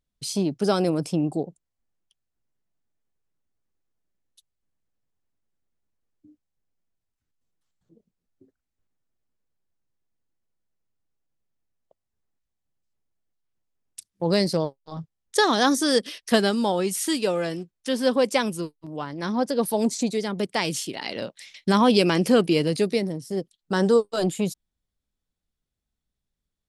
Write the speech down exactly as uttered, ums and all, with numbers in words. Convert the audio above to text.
戏，不知道你有没有听过？我跟你说，这好像是可能某一次有人就是会这样子玩，然后这个风气就这样被带起来了，然后也蛮特别的，就变成是蛮多人去